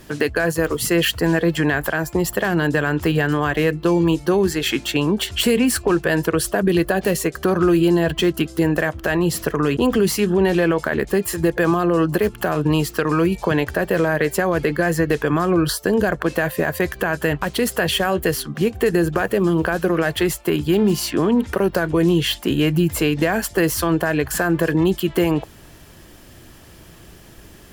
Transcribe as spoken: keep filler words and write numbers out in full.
de gaze rusești în regiunea transnistreană de la întâi ianuarie două mii douăzeci și cinci și riscul pentru stabilitatea sectorului energetic din dreapta Nistrului, inclusiv unele localități de pe malul drept al Nistrului, conectate la rețeaua de gaze de pe malul stâng, ar putea fi afectate. Acesta și alte subiecte dezbatem în cadrul acestei emisiuni. Protagoniștii ediției de astăzi sunt Alexandru Nichitencu,